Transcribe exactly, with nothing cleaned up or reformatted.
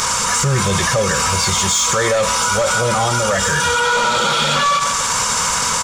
through the decoder. This is just straight up what went on the record.